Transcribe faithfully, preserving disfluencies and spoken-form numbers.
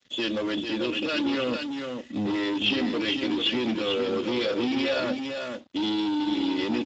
noventa y dos años, eh, siempre creciendo día a día, y en